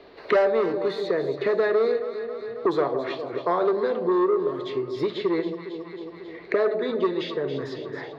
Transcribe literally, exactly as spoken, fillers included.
qəmi, qüssəni, kədəri uzaqlaşdırır. Alimlər buyururlar ki, zikrin qəlbin genişlənməsində,